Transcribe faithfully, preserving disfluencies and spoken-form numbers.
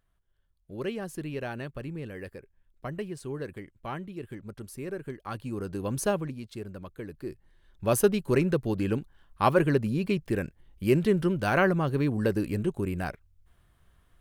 உரையாசிரியரான பரிமேலழகர் பண்டைய சோழர்கள் பாண்டியர்கள் மற்றும் சேரர்கள் ஆகியோரது வம்சாவளியைச் சேர்ந்த மக்களுக்கு வசதி குறைந்த போதிலும் அவர்களது ஈகைத் திறன் என்றென்றும் தாராளமாகவே உள்ளது என்று கூறினார்.